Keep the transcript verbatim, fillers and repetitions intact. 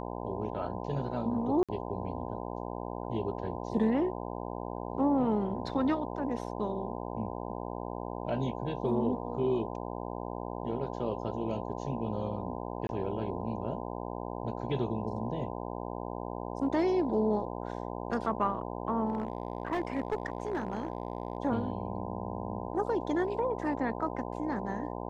그리고 이거 안 쓰는 사람들도 그게 고민이다. 이해 못하겠지? 그래? 응, 전혀 못하겠어. 응. 아니, 그래서 어, 그 연락처 가져간 그 친구는 계속 연락이 오는 거야? 나 그게 더 궁금한데. 근데 뭐, 내가 막, 어, 잘 될 것 같진 않아. 음, 결혼하고 있긴 한데 잘 될 것 같진 않아.